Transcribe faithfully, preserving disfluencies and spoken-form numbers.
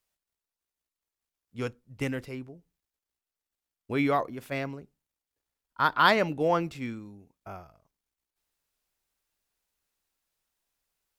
your dinner table, where you are with your family. I, I am going to uh,